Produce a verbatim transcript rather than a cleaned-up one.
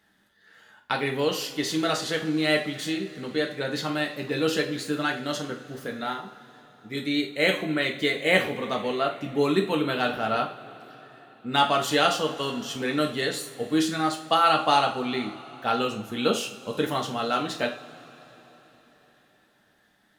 Ακριβώς, και σήμερα σας έχουμε μια έκπληξη, την οποία την κρατήσαμε εντελώς έκπληξη, δεν την ανακοινώσαμε πουθενά, διότι έχουμε και έχω πρώτα απ' όλα την πολύ πολύ μεγάλη χαρά να παρουσιάσω τον σημερινό guest, ο οποίος είναι ένας πάρα πάρα πολύ καλός μου φίλος, ο Τρίφωνας ο Μαλάμης.